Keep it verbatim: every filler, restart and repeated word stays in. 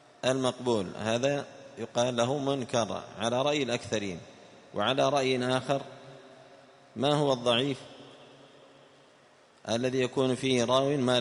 المقبول، هذا يقال له منكر على رأي الأكثرين. وعلى رأي آخر ما هو الضعيف؟ الذي يكون فيه راو ما